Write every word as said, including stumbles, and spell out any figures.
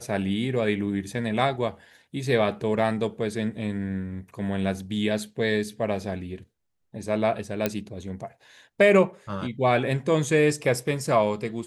salir o a diluirse en el agua y se va atorando pues en, en como en las vías pues para salir. Esa es la, esa es la situación, parce. Pero Ah, igual, entonces, ¿qué has pensado? ¿Te gusta